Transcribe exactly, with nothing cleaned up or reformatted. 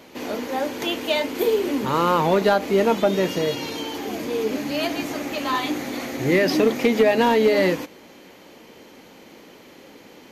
गलती कहती हूँ। हाँ हो जाती है ना बंदे से। ये भी सुर्खी लाए। ये सुर्खी जो है ना ये